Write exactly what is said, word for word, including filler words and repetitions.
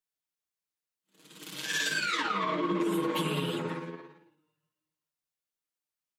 New game.